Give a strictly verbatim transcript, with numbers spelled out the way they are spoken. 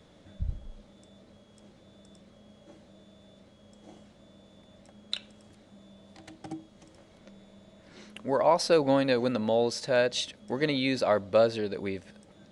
We're also going to, when the mole's touched, we're going to use our buzzer that we've